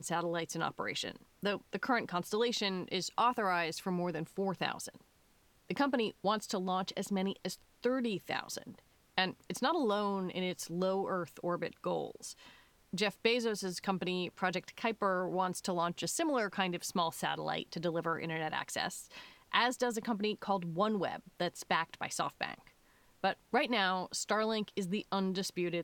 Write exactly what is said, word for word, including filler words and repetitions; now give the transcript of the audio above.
satellites in operation, though the current constellation is authorized for more than four thousand. The company wants to launch as many as thirty thousand, and it's not alone in its low Earth orbit goals. Jeff Bezos' company, Project Kuiper, wants to launch a similar kind of small satellite to deliver internet access, as does a company called OneWeb that's backed by SoftBank. But right now, Starlink is the undisputed